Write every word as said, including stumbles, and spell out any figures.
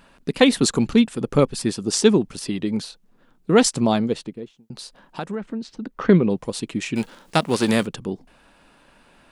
The case was complete for the purposes of the civil proceedings. The rest of my investigations had reference to the criminal prosecution that was inevitable.